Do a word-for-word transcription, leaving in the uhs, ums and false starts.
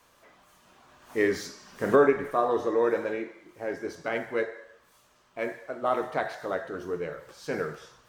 is converted, he follows the Lord, and then he has this banquet, and a lot of tax collectors were there, sinners,